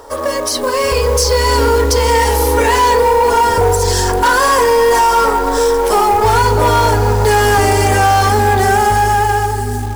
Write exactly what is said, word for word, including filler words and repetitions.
Between two different worlds, alone for one more night on earth.